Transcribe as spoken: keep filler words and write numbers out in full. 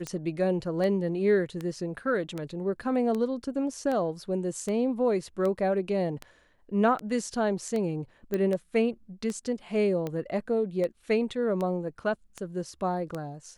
had begun to lend an ear to this encouragement and were coming a little to themselves when the same voice broke out again, not this time singing, but in a faint, distant hail that echoed yet fainter among the clefts of the spyglass.